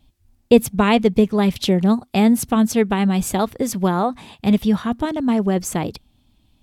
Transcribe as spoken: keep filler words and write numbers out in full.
It's by the Big Life Journal and sponsored by myself as well. And if you hop onto my website,